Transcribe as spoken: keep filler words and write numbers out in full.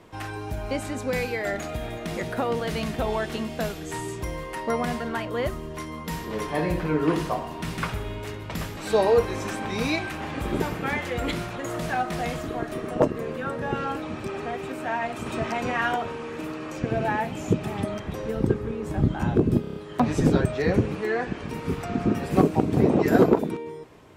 This is where your your co-living, co-working folks, where one of them might live. We're heading to the rooftop. So this is the this is our garden. This is our place for people to do yoga, to exercise, to hang out, to relax, and feel the breeze of that. This is our gym here. It's not complete yet.